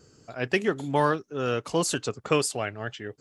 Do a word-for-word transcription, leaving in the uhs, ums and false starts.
I think you're more uh, closer to the coastline, aren't you?